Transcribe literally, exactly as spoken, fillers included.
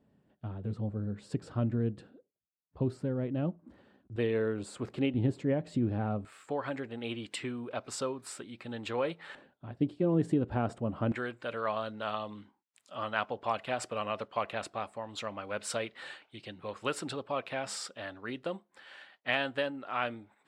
Uh, there's over six hundred posts there right now. There's, with Canadian History X, you have four hundred eighty-two episodes that you can enjoy. I think you can only see the past one hundred that are on um, on Apple Podcasts, but on other podcast platforms or on my website, you can both listen to the podcasts and read them. And then I'm